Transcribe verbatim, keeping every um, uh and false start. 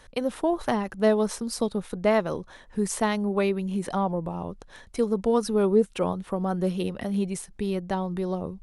In the fourth act there was some sort of a devil who sang waving his arm about, till the boards were withdrawn from under him and he disappeared down below.